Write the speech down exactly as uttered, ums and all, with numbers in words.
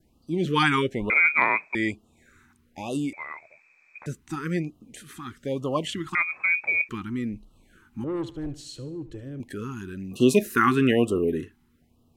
He was wide open. But I, I mean, fuck, the, the wide receiver class, but I mean, Moore's been so damn good. And he's a thousand yards already.